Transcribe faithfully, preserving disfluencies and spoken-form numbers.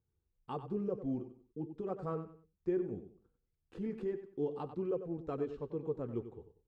আব্দুল্লাপুর, উত্তরাখান, তেরমুখ, খিলক্ষেত ও আব্দুল্লাপুর তাদের সতর্কতার লক্ষ্য।